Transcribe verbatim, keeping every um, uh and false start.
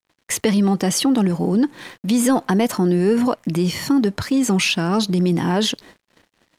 Expérimentation dans le Rhône, visant à mettre en œuvre des fins de prise en charge des ménages